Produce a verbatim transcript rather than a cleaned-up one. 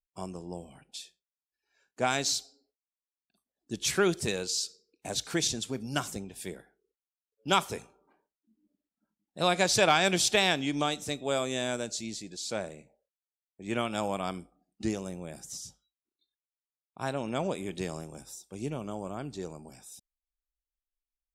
on the Lord. Guys, the truth is, as Christians, we have nothing to fear. Nothing. And like I said, I understand you might think, well, yeah, that's easy to say. But you don't know what I'm dealing with. I don't know what you're dealing with, but you don't know what I'm dealing with.